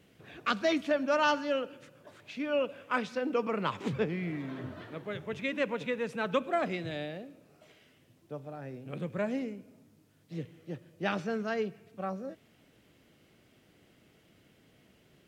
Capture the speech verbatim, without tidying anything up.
A teď jsem dorazil včil až sem do Brna. No po, počkejte, počkejte, snad do Prahy, ne? Do Prahy? No do Prahy. Já, já jsem tady v Praze?